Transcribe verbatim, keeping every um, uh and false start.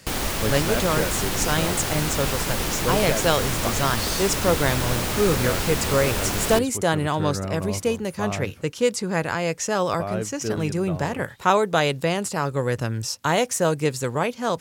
Like language arts, science, and social studies. I X L is designed. This program will improve your kids' grades. Studies done in almost every state in the country. The kids who had I X L are consistently doing better. Powered by advanced algorithms, I X L gives the right help